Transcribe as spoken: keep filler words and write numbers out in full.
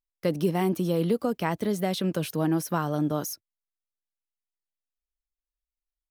kad gyventi jai liko keturiasdešimt aštuonios valandos.